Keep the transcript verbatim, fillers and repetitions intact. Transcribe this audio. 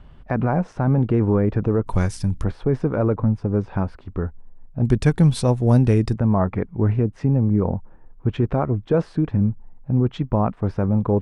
At last Simon gave way to the request and persuasive eloquence of his housekeeper, and betook himself one day to the market, where he had seen a mule, which he thought would just suit him, and which he bought for seven gold